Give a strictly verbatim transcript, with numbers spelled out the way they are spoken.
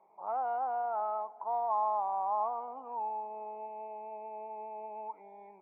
قالوا